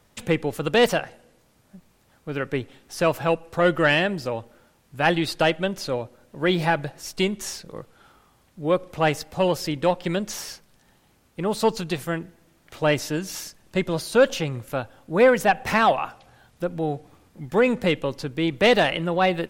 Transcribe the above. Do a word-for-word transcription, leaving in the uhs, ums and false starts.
people for the better, whether it be self-help programs or value statements or rehab stints or workplace policy documents. In all sorts of different places, people are searching for where is that power that will bring people to be better in the way that